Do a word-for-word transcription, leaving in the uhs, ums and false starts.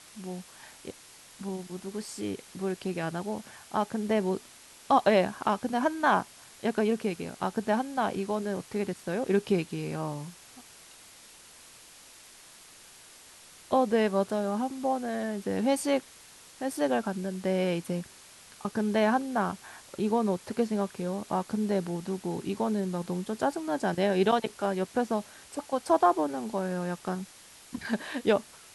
뭐, 예, 뭐, 뭐, 누구씨, 뭐, 이렇게 얘기 안 하고, 아, 근데 뭐, 어, 예, 아, 근데 한나, 약간 이렇게 얘기해요. 아, 근데 한나, 이거는 어떻게 됐어요? 이렇게 얘기해요. 어, 네, 맞아요. 한 번은 이제 회식, 회식을 갔는데, 이제, 아, 근데 한나, 이거는 어떻게 생각해요? 아, 근데 뭐, 누구, 이거는 막 너무 좀 짜증나지 않아요? 이러니까 옆에서 자꾸 쳐다보는 거예요. 약간,